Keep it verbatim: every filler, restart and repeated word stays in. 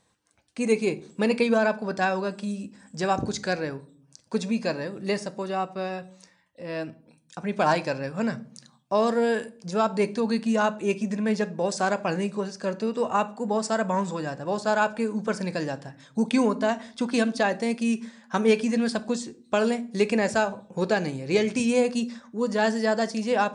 कि देखिए मैंने कई बार आपको बताया होगा कि जब आप कुछ कर रहे हो, कुछ भी कर रहे हो, ले सपोज आप अपनी पढ़ाई कर रहे हो, है ना, और जब आप देखते होगे कि आप एक ही दिन में जब बहुत सारा पढ़ने की कोशिश करते हो तो आपको बहुत सारा बाउंस हो जाता है, बहुत सारा आपके ऊपर से निकल जाता है। वो क्यों होता है? क्योंकि हम चाहते हैं कि हम एक ही दिन में सब कुछ पढ़ लें, लेकिन ऐसा होता नहीं है। रियलिटी ये है कि वो ज़्यादा से ज़्यादा चीज़ें आप